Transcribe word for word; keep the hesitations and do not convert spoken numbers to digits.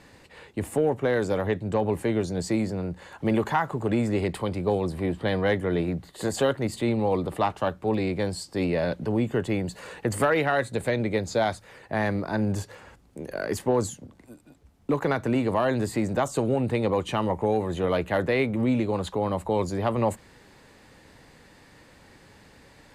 You have four players that are hitting double figures in a season, and I mean Lukaku could easily hit twenty goals if he was playing regularly. He'd certainly steamroll the flat track bully against the uh, the weaker teams. It's very hard to defend against that, um, and I suppose looking at the League of Ireland this season, that's the one thing about Shamrock Rovers. You're like, are they really going to score enough goals? Do they have enough